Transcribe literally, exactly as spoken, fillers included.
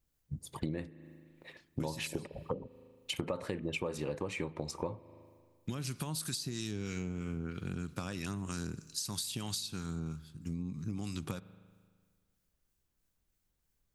exprimé. Oui, Donc c'est je peux sûr. pas, je peux pas très bien choisir. Et toi, tu en penses quoi? Moi, je pense que c'est euh, pareil. Hein, euh, sans science, euh, le, le monde ne peut